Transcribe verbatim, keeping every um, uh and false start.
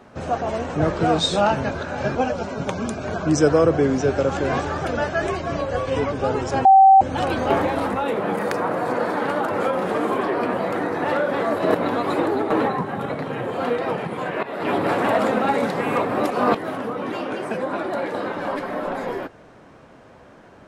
اینا کدش ویزه دار و به ویزه طرفه